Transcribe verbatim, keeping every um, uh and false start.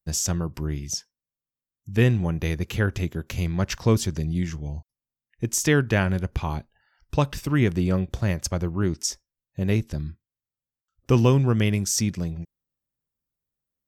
in the summer breeze. Then one day the caretaker came much closer than usual. It stared down at a pot, plucked three of the young plants by the roots, and ate them. The lone remaining seedling